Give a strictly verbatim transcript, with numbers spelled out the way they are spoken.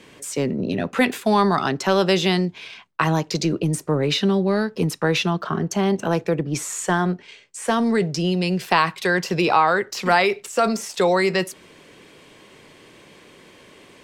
it's in, you know, print form or on television. I like to do inspirational work, inspirational content. I like there to be some, some redeeming factor to the art, right? Some story that's